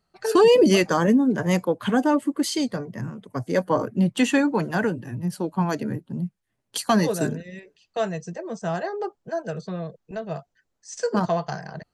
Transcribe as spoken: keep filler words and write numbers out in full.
そういう意味で言うとあれなんだね。こう、体を拭くシートみたいなのとかって、やっぱ熱中症予防になるんだよね。そう考えてみるとね。気化そうだ熱。ね。気化熱。でもさ、あれはま、なんだろう、その、なんか、すぐまあ、乾かない、あれ。